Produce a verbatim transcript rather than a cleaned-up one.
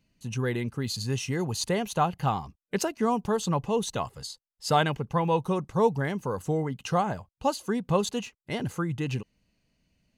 Postage rate increases this year with Stamps dot com. It's like your own personal post office. Sign up with promo code PROGRAM for a four-week trial, plus free postage and free digital.